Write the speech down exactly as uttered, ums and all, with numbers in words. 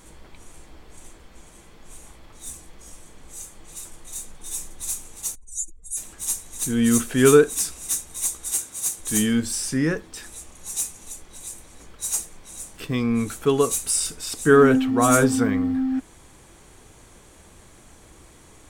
Do you feel it? Do you see it? King Philip's spirit rising.